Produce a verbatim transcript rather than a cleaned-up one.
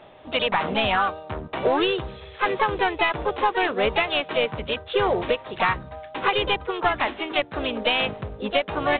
들이 많네요. 오 위 삼성전자 포터블 외장 에스에스디 티 오 오백 기가 파리 제품과 같은 제품인데 이 제품은